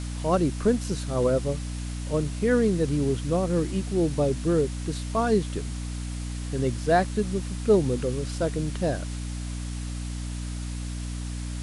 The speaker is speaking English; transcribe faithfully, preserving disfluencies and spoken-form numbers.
Haughty princess, however, on hearing that he was not her equal by birth, despised him, and exacted the fulfillment of a second task.